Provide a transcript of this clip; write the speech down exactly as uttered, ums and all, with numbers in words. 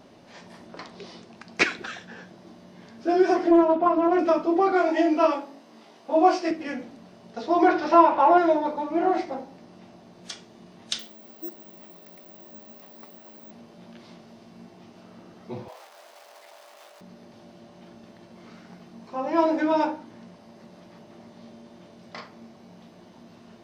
Se yhdeksänkymmentäluvulla Suomesta tupakan hintaa kovastikin. Että Suomesta saa halvemmalla kuin Virosta. Kalja on hyvä.